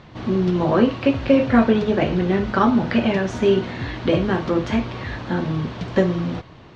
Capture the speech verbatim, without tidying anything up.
mỗi cái cái property như vậy mình nên có một cái L L C để mà protect um, từng